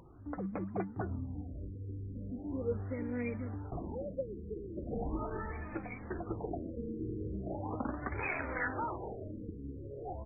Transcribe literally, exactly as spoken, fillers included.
generated.